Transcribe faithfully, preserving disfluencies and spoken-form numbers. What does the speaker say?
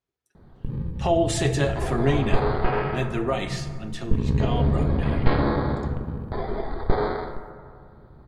Pole sitter Farina led the race until his car broke down.